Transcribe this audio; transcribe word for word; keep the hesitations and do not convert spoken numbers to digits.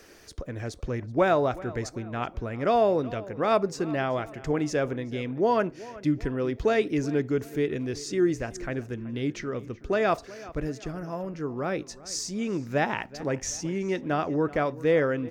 and has played well after basically not playing at all. And Duncan Robinson now after twenty-seven in game one, dude can really play, isn't a good fit in this series. That's kind of the nature of the playoffs. But as John Hollinger writes, seeing that, like seeing it not work out there, and